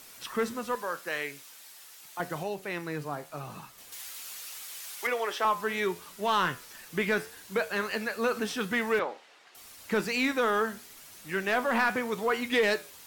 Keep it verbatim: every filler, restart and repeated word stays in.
It's Christmas or birthday. Like the whole family is like, ugh. We don't want to shop for you. Why? Because, and, and let's just be real. Because either you're never happy with what you get,